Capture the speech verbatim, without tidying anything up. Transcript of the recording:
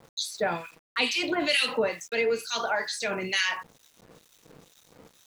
Archstone. I did live at Oakwoods, but it was called Archstone, and that